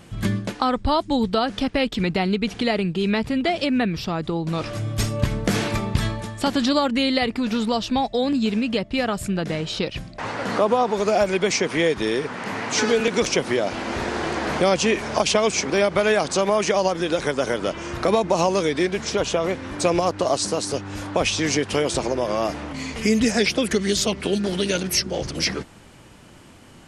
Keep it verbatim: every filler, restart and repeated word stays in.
Arpa, buğda, kəpək kimi dənli bitkilərin qiymətində enmə müşahidə olunur. Satıcılar deyirlər ki, ucuzlaşma on iyirmi qəpik arasında dəyişir. Qabaq buğda əlli beş qəpiyə idi, düşüb indi qırx qəpiyə. Yəni ki, aşağı düşüb də, yəni belə yax, cəmaat ki, alabilir də xırda-xırda. Qabaq bahalıq idi, indi düşür aşağı, cəmaat da asta-asta başlayır ki, toya saxlamağa. İndi səksən qəpiyə satdığım buğda gəlib düşüb altmış qəpiyə.